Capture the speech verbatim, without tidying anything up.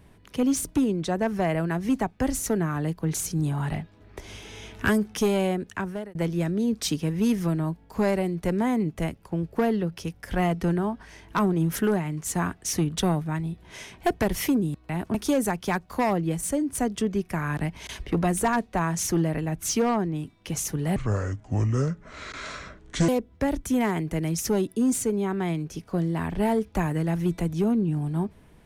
che li spinge ad avere una vita personale col Signore. Anche avere degli amici che vivono coerentemente con quello che credono ha un'influenza sui giovani. E per finire, una Chiesa che accoglie senza giudicare, più basata sulle relazioni che sulle regole, che è pertinente nei suoi insegnamenti con la realtà della vita di ognuno,